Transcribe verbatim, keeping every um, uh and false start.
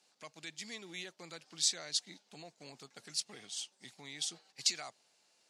para poder diminuir a quantidade de policiais que tomam conta daqueles presos. E com isso, retirar